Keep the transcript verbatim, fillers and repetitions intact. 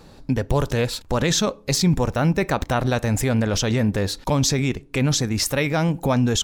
deportes. Por eso es importante captar la atención de los oyentes, conseguir que no se distraigan cuando escuchan